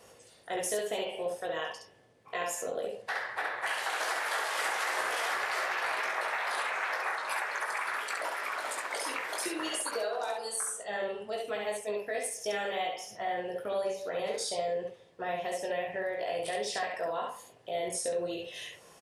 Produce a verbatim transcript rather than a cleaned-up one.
I'm so thankful for that. Absolutely. Two weeks ago, I was um, with my husband Chris down at um, the Crowley's Ranch, and my husband and I heard a gunshot go off, and so we